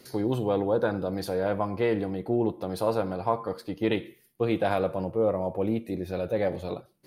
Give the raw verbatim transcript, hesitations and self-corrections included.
kui usuelu edendamise ja evangeeliumi kuulutamise asemel hakkakski kirik põhitähelepanu pöörama poliitilisele tegevusele.